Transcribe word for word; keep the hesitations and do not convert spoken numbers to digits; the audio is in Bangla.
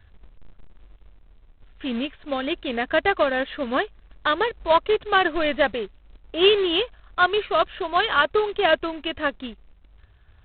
ফিনিক্স মলে কেনাকাটা করার সময় আমার পকেট মার হয়ে যাবে এই নিয়ে আমি সব সময় আতঙ্কে আতঙ্কে থাকি।